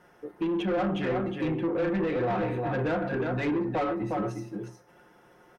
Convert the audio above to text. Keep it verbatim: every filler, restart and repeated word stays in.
Integrated into everyday life and adapted to daily practices.